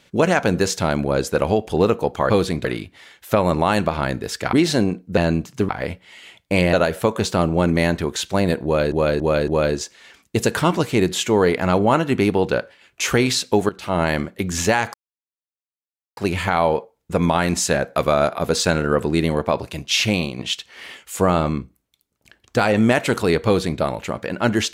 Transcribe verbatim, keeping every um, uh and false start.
What happened this time was that a whole political party opposing party fell in line behind this guy. The reason then the guy, and that I focused on one man to explain it was, was, was, was it's a complicated story, and I wanted to be able to trace over time exactly how the mindset of a, of a senator, of a leading Republican changed from diametrically opposing Donald Trump and understand